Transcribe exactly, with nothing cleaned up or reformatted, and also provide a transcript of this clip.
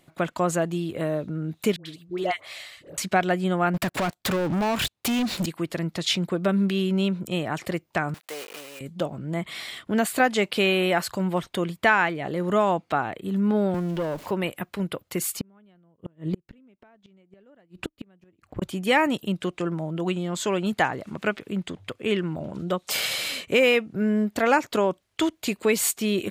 qualcosa di eh, terribile. Si parla di novantaquattro morti, di cui trentacinque bambini e altrettante eh, donne. Una strage che ha sconvolto l'Italia, l'Europa, il mondo, come appunto testimoniano le prime pagine di allora di tutti i maggiori quotidiani in tutto il mondo, quindi non solo in Italia, ma proprio in tutto il mondo. E mh, tra l'altro tutti questi